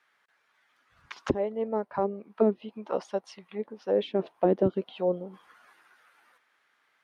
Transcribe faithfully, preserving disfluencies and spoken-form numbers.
Die Teilnehmer kamen überwiegend aus der Zivilgesellschaft beider Regionen.